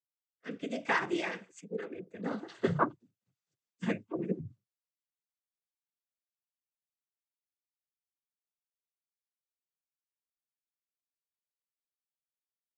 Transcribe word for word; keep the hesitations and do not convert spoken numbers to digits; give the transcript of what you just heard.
Anche le cavie, sicuramente no.